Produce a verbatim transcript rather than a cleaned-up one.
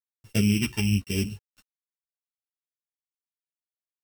família como um todo.